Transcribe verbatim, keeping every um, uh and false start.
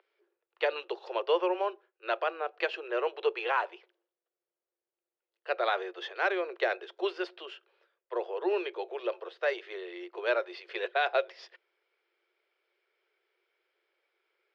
Πιάνουν το χωματόδρομο να πάνε να πιάσουν νερό που το πηγάδι. Καταλάβετε το σενάριο, πιάνουν τις κούζες τους, προχωρούν, η κοκούλα μπροστά, η, η κουμέρα της, η φιλενάδα της.